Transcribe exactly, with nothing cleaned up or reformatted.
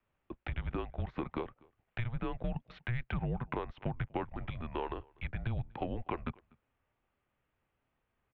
തിരുവിതാംകൂർ സർക്കാർ Thiruvithamkoor state road transport ഡിപ്പാർട്ട്മെന്റിൽ നിന്നാണ് ഇതിന്റെ ഉദ്ഭവവും കണ്ടത്.